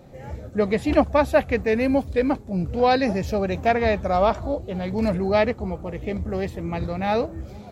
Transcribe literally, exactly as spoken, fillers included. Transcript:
Lo que sí nos pasa es que tenemos temas puntuales de sobrecarga de trabajo en algunos lugares, como por ejemplo es en Maldonado,